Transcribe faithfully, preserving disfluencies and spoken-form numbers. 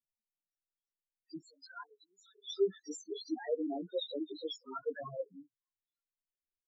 Die zentrale Dienstschrift ist durch die allgemeinverständliche Sprache gehalten.